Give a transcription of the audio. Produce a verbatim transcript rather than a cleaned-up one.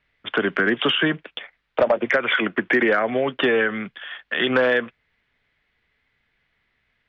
δεύτερη περίπτωση. Πραγματικά τα συλληπιτήριά μου και είναι